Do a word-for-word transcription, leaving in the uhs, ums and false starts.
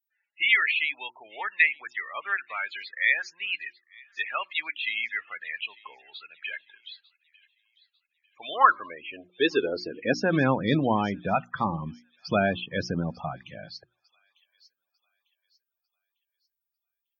He or she will coordinate with your other advisors as needed to help you achieve your financial goals and objectives. For more information, visit us at s m l n y dot com slash S M L podcast.